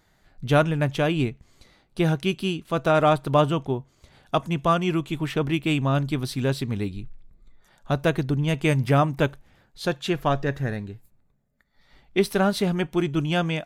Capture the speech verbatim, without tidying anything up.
جان لینا چاہیے کہ حقیقی فتح راست بازوں کو اپنی پانی روکی خوشخبری کے ایمان کے وسیلہ سے ملے گی، حتیٰ کہ دنیا کے انجام تک سچے فاتح ٹھہریں گے۔ اس طرح سے ہمیں پوری دنیا میں